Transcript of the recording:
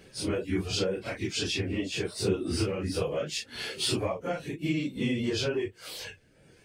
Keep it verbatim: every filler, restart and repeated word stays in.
z mediów, że takie przedsięwzięcie chce zrealizować w Suwałkach i, i jeżeli